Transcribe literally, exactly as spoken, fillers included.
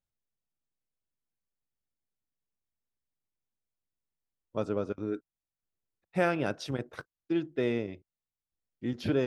맞아, 맞아. 그 태양이 아침에 탁 뜰 때 일출의